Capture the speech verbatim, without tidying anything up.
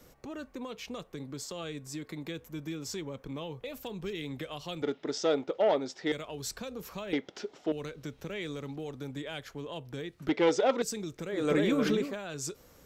pretty much nothing besides you can get the D L C weapon now. If I'm being one hundred percent honest here, I was kind of hyped for the trailer more than the actual update, because every single trailer, trailer usually has